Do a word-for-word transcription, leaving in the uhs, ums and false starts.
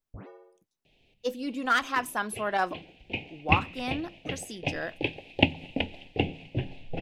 if you do not have some sort of walk-in procedure,